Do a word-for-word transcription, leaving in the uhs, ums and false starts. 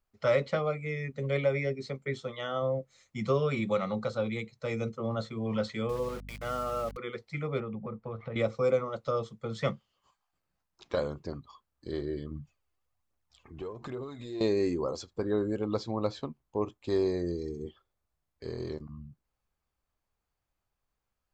Está hecha para que tengáis la vida que siempre he soñado y todo, y bueno, nunca sabríais que estáis dentro de una simulación ni nada por el estilo, pero tu cuerpo estaría afuera en un estado de suspensión. Claro, entiendo. Eh, yo creo que igual aceptaría vivir en la simulación porque, eh,